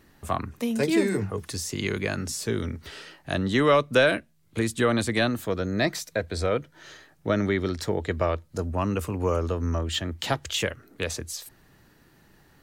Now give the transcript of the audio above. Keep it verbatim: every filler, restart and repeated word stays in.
Fun. Thank, Thank you. you. Hope to see you again soon. And you out there, please join us again for the next episode when we will talk about the wonderful world of motion capture. Yes, it's